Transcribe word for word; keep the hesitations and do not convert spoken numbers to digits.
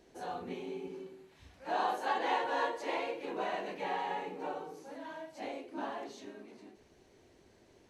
On me, 'cause I never take it where the gang goes when I take my sugar to